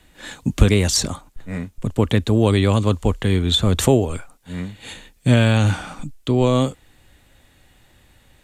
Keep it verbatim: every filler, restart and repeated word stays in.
på resa. Mm. Varit borta ett år och jag hade varit borta i U S A i två år. Mm. Eh, då